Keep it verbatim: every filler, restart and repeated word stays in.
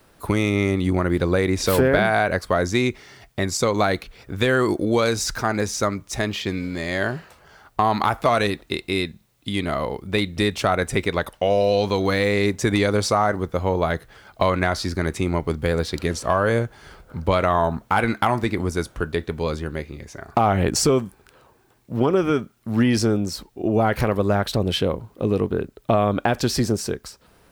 queen, you want to be the lady so Fair. bad, X, Y, Z. And so like there was kind of some tension there. Um, I thought it, it, it, you know, they did try to take it like all the way to the other side with the whole like, oh, now she's going to team up with Baelish against Arya. But um, I didn't. I don't think it was as predictable as you're making it sound. All right. So one of the reasons why I kind of relaxed on the show a little bit um, after season six,